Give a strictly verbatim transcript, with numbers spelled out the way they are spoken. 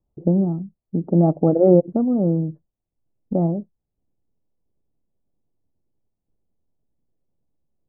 pequeña. Y que me acuerde de eso, pues ya es.